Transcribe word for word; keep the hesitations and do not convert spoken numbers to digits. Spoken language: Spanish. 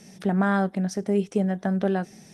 inflamado, que no se te distienda tanto la